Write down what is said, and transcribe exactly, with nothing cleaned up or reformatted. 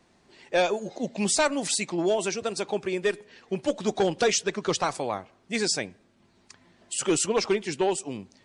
O começar no versículo onze ajuda-nos a compreender um pouco do contexto daquilo que ele está a falar. Diz assim, dois Coríntios doze, um.